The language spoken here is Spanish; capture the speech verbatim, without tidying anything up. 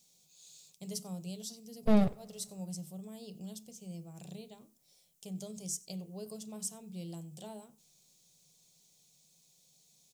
Entonces, cuando tiene los asientos de cuatro por cuatro es como que se forma ahí una especie de barrera, que entonces el hueco es más amplio en la entrada